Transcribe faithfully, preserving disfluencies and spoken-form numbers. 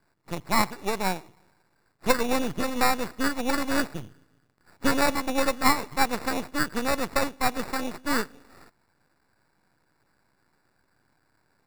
Because prophet was on. So the one is given by the Spirit, the word of wisdom. To another, the word of knowledge by the same Spirit. To another, faith by the same Spirit.